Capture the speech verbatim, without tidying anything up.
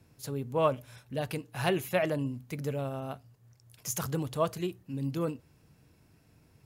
تسوي بول، لكن هل فعلا تقدر تستخدمه توتلي من دون